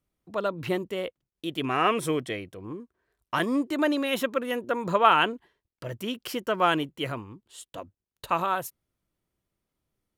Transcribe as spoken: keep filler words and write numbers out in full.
उपलभ्यन्ते इति मां सूचयितुम् अन्तिमनिमेषपर्यन्तं भवान् प्रतीक्षितवान् इत्यहं स्तब्धः अस्मि।